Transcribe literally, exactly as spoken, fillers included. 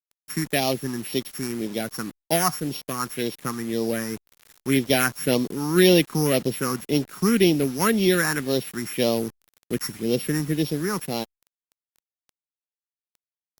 two thousand sixteen. We've got some awesome sponsors coming your way. We've got some really cool episodes, including the one-year anniversary show, which if you're listening to this in real time,